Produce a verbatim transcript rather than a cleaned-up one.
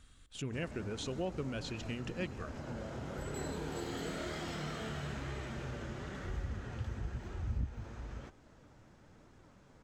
Soon after this, a welcome message came to Egbert.